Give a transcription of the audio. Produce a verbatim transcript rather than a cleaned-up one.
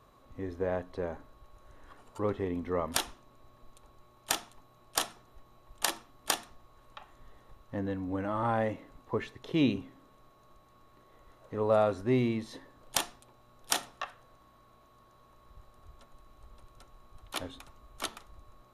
is that uh, rotating drum. And then when I push the key, it allows these,